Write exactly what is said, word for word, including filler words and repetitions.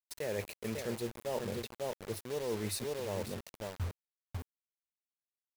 static in terms of development, with little recent development.